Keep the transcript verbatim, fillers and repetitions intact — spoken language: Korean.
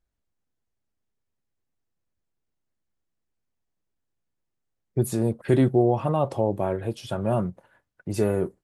그지. 그리고 하나 더 말해주자면, 이제